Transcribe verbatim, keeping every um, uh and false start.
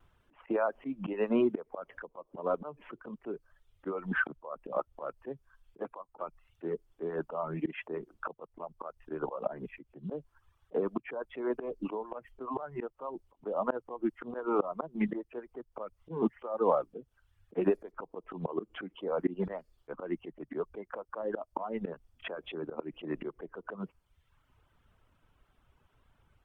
siyasi geleneğiyle parti kapatmalardan sıkıntı görmüş bir parti AK Parti. Refah Partisi de e, daha önce işte kapatılan partileri var aynı şekilde. E, bu çerçevede zorlaştırılan yasal ve anayasal hükümlere rağmen Milliyetçi Hareket Partisi'nin ısrarı vardı. H D P kapatılmalı, Türkiye aleyhine hareket ediyor. P K K ile aynı çerçevede hareket ediyor. P K K'nın